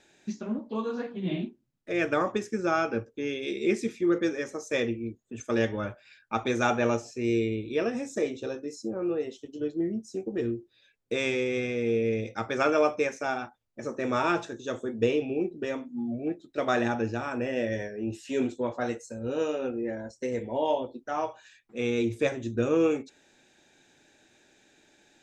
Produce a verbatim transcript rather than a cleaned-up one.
Estamos todas aqui, hein? É, dá uma pesquisada, porque esse filme, essa série que eu te falei agora, apesar dela ser... E ela é recente, ela é desse ano, acho que é de dois mil e vinte e cinco mesmo. É, apesar dela ter essa, essa temática, que já foi bem, muito bem, muito trabalhada já, né? Em filmes como A Falha de San Andreas, Terremoto e tal, é, Inferno de Dante,